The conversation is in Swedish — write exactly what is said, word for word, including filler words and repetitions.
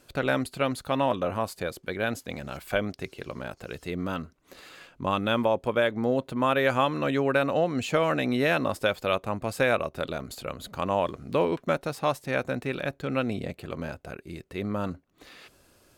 efter Lemströms kanal där hastighetsbegränsningen är femtio kilometer i timmen. Mannen var på väg mot Mariehamn och gjorde en omkörning genast efter att han passerat Lemströms kanal. Då uppmättes hastigheten till etthundranio kilometer i timmen.